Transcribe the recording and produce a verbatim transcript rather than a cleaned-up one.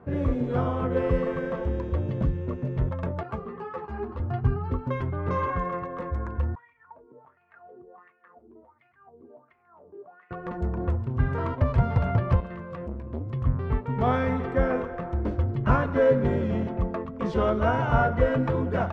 Michael Adeniyi, Ìṣọ̀lá Adénúgà,